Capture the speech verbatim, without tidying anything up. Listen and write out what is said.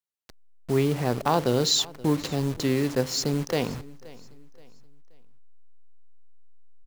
We have others who can do the same thing.